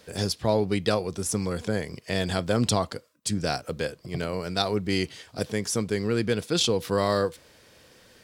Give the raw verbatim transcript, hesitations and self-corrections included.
has probably dealt with a similar thing, and have them talk to that a bit, you know, and that would be, I think, something really beneficial for our